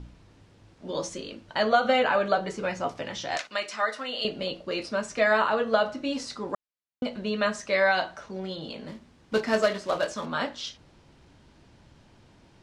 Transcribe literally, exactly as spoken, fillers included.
we'll see. I love it. I would love to see myself finish it. My Tower twenty-eight Make Waves mascara, I would love to be scrubbing the mascara clean because I just love it so much.